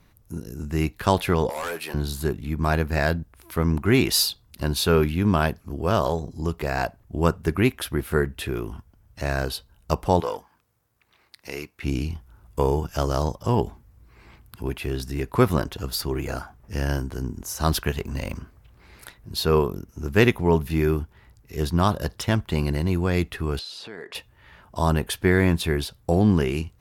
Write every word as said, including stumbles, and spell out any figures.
the cultural origins that you might have had from Greece. And so you might well look at what the Greeks referred to as Apollo, A P O L L O, which is the equivalent of Surya in the Sanskritic name. And so the Vedic worldview is not attempting in any way to assert on experiencers only